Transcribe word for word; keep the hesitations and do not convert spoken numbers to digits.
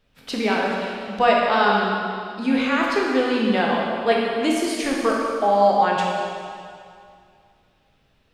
to be honest. But um, you have to really know, like this is true for all entrepreneurs.